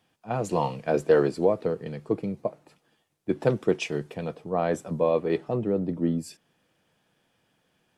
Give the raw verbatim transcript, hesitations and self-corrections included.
As long as there is water in a cooking pot, the temperature cannot rise above a hundred degrees.